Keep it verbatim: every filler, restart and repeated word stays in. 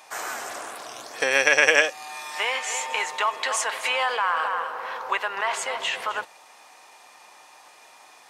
This is Doctor Sophia Lam with a message for the...